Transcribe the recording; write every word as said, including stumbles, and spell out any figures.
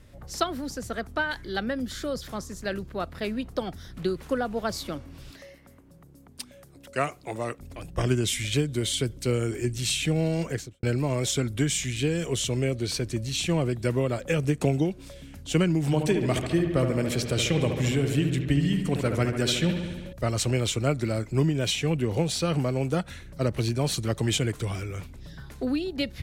Sans vous, ce ne serait pas la même chose, Francis Laloupo, après huit ans de collaboration. En tout cas, on va parler des sujets de cette euh, édition. Exceptionnellement, un seul deux sujets au sommaire de cette édition, avec d'abord la R D Congo. Semaine mouvementée, marquée par des manifestations dans plusieurs villes du pays contre la validation par l'Assemblée nationale de la nomination de Ronsard Malonda à la présidence de la commission électorale. Oui, depuis